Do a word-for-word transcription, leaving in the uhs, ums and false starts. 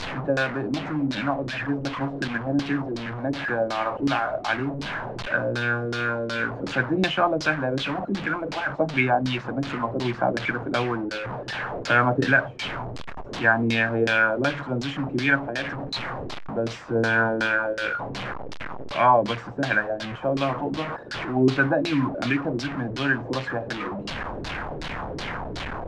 انت ممكن نقعد نحجز لك وسط المهام تنزل من هناك على طول عليهم. آه فالدنيا ان شاء الله سهله يا باشا. ممكن يكلم لك واحد صاحبي يعني يستناك في المطار ويساعدك كده في الاول. آه ما تقلقش يعني، هي لايف ترانزيشن كبيره في حياتك بس اه, آه بس سهله يعني ان شاء الله هتقدر. وصدقني امريكا بالذات من الدول اللي الفرص فيها حلوه.